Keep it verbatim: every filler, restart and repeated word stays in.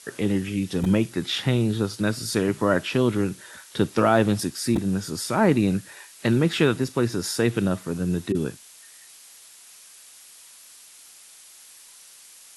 energy to make the change that's necessary for our children to thrive and succeed in this society, and and make sure that this place is safe enough for them to do it.